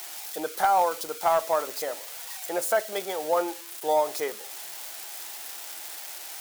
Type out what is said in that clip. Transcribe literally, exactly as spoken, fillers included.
in the power to the power part of the camera, in effect making it one long cable.